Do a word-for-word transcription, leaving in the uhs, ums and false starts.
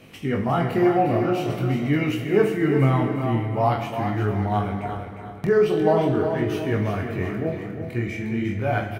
You have my cable. Now this is to be used if you mount the box to your monitor. Here's a longer H D M I cable in case you need that.